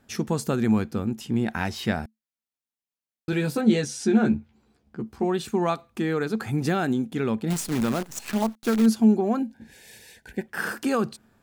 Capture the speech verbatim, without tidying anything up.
슈퍼스타들이 모였던 팀이 아시아. 들으셨던 예스는 그 프로그레시브 락 계열에서 굉장한 인기를 얻긴 했습니다만 상업적인 성공은 그렇게 크게 얻